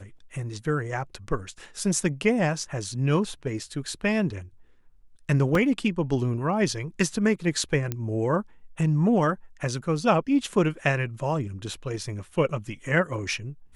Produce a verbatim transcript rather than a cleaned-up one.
and is very apt to burst, since the gas has no space to expand in. And the way to keep a balloon rising is to make it expand more and more as it goes up, each foot of added volume displacing a foot of the air ocean,